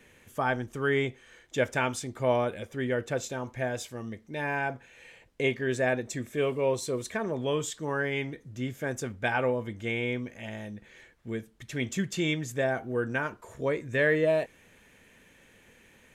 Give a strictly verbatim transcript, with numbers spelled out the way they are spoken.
Five and three, Jeff Thompson caught a three-yard touchdown pass from McNabb. Akers added two field goals, so it was kind of a low-scoring defensive battle of a game, and with between two teams that were not quite there yet.